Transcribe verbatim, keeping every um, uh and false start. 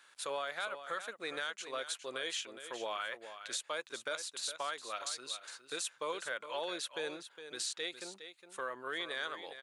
So I had so a perfectly, had a perfectly natural, natural explanation, explanation for why, for why despite the despite best, the best spyglasses, spyglasses, this boat this had boat always, had been, always been mistaken, mistaken for a marine, for a marine animal.